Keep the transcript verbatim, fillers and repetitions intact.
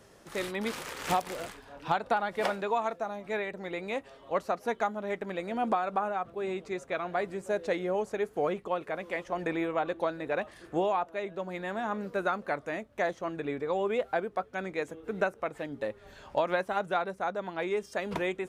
Cell में भी आप हर तरह के बंदे को हर तरह के रेट मिलेंगे और सबसे कम रेट मिलेंगे। मैं बार बार आपको यही चीज़ कह रहा हूँ भाई, जिससे चाहिए हो सिर्फ वही कॉल करें, कैश ऑन डिलीवरी वाले कॉल नहीं करें। वो आपका एक दो महीने में हम इंतज़ाम करते हैं कैश ऑन डिलीवरी का, वो भी अभी पक्का नहीं कह सकते, दस परसेंट है। और वैसे आप ज़्यादा से ज़्यादा मंगाइए, इस टाइम रेट